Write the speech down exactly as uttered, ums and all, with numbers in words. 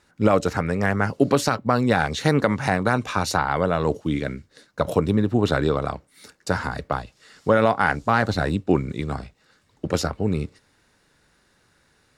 เราจะทำได้ง่ายมากอุปสรรคบางอย่างเช่นกำแพงด้านภาษาเวลาเราคุยกันกับคนที่ไม่ได้พูดภาษาเดียวกับเราจะหายไปเวลาเราอ่านป้ายภาษาญี่ปุ่นอีกหน่อยอุปสรรคพวกนี้